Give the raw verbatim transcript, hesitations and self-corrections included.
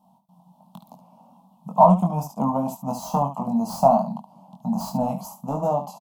The alchemist erased the circle in the sand, and the snakes slithered